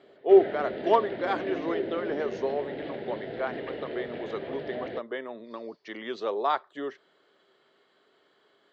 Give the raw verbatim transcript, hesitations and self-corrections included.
Ou o cara come carnes, ou então ele resolve que não come carne, mas também não usa glúten, mas também não, não utiliza lácteos.